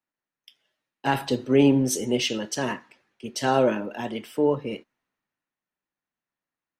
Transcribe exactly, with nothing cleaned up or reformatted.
After Bream's initial attack, Guittaro added four hits.